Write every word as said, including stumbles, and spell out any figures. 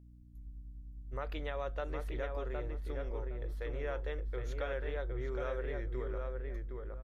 Makina bat aldiz irakurri entzungo zenidaten Euskal Herriak bi udaberri dituela.